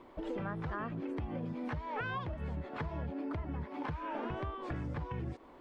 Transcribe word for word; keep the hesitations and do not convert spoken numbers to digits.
しますか？はい。